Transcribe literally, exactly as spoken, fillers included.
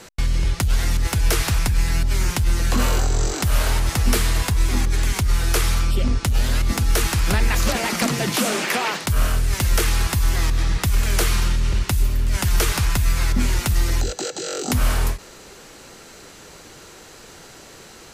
Man, I swear like I'm the Joker.